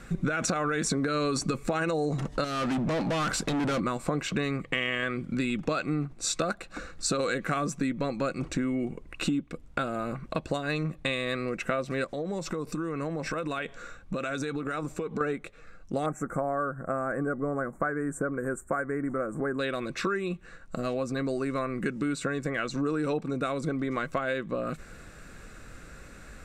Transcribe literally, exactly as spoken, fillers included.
that's how racing goes. The final, uh, the bump box ended up malfunctioning and the button stuck, so it caused the bump button to keep uh, applying, and which caused me to almost go through and almost red light, but I was able to grab the foot brake, launch the car, uh, ended up going like a five eighty-seven to his five eighty, but I was way late on the tree, uh, wasn't able to leave on good boost or anything. I was really hoping that that was going to be my five uh,